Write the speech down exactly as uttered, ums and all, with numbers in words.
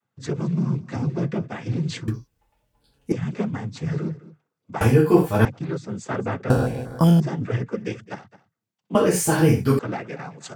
जब म गाउँबाट बाहिरिन्छु, यहाँका मान्छेहरू बाहिरको फराकिलो संसारबाट अनजान रहेको देख्दा मलाई साह्रै दुःख लागेर आउँछ।